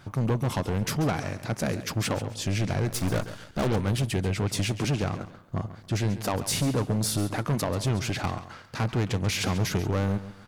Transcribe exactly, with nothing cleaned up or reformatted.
更多更好的人出来，他再出手其实是来得及的。但我们是觉得说其实不是这样的啊，就是早期的公司，它更早的进入市场，它对整个市场的水温